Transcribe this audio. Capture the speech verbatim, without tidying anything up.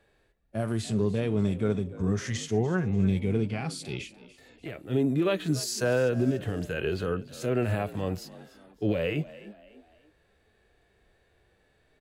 every single day when they go to the grocery store and when they go to the gas station. Yeah, I mean, the elections, uh, the midterms, that is, are seven and a half months away.